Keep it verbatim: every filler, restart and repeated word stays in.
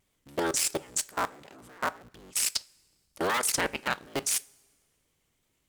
Will stands guard over our beast. The last time we got loose,